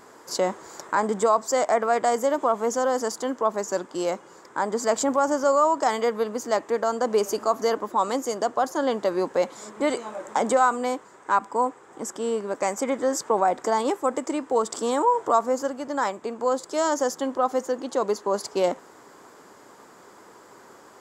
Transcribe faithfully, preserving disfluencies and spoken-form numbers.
है। एंड जो जॉब से एडवर्टाइजर है प्रोफेसर और असिस्टेंट प्रोफेसर की है। एंड जो सिलेक्शन प्रोसेस होगा वो candidate will be selected on the basic of their performance in the personal interview पे। जो जो हमने आपको इसकी वैकेंसी डिटेल्स प्रोवाइड कराई हैं, फोर्टी थ्री पोस्ट की हैं, वो प्रोफेसर की तो नाइनटीन पोस्ट की है, असिस्टेंट प्रोफेसर की चौबीस पोस्ट की है।